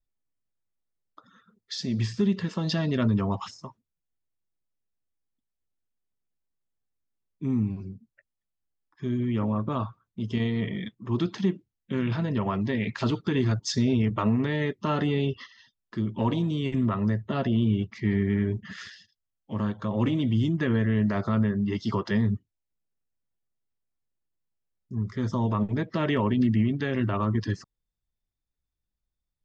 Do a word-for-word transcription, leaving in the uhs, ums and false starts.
혹시 미스 리틀 선샤인이라는 영화 봤어? 음, 그 영화가 이게 로드트립을 하는 영화인데 가족들이 같이 막내 딸이 그 어린이인 막내 딸이 그 뭐랄까 어린이 미인 대회를 나가는 얘기거든. 음, 그래서 막내 딸이 어린이 미인 대회를 나가게 돼서